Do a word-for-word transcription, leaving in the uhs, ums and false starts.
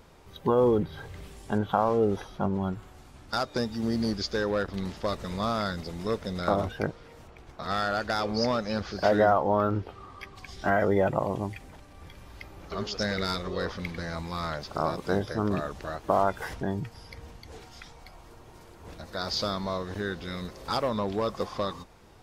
explodes and follows someone. I think we need to stay away from the fucking lines. I'm looking at Oh, sure. Alright, I got one infantry. I got one. Alright, we got all of them. I'm staying out of the way from the damn lines. Oh, I there's think some part of the box things. I got some over here, Jim. I don't know what the fuck